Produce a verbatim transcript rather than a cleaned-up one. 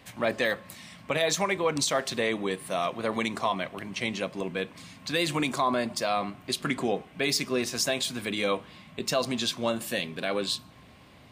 right there. But hey, I just want to go ahead and start today with uh, with our winning comment. We're going to change it up a little bit. Today's winning comment um, is pretty cool. Basically, it says, thanks for the video. It tells me just one thing, that I was